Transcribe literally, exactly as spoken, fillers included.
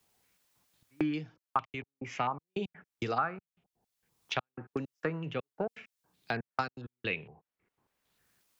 di Pakiring Sami Pilai, Chan Poon Seng Joseph, and Tan Lu Ling.